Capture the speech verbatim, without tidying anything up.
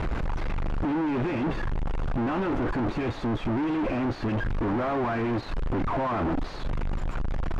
In the event, none of the contestants really answered the railway's requirements.